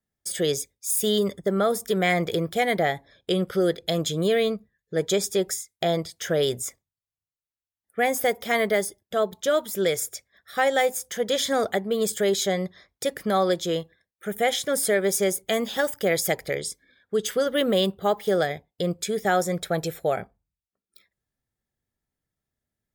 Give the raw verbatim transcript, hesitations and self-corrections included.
Industries seeing the most demand in Canada include engineering, logistics, and trades. Randstad Canada's top jobs list highlights traditional administration, technology, professional services, and healthcare sectors, which will remain popular in two thousand twenty-four.